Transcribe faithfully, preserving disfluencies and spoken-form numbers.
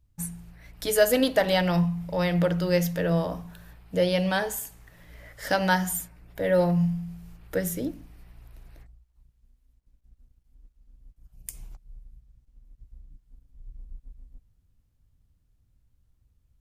Quizás en italiano o en portugués, pero de ahí en más, jamás. Pero, pues sí.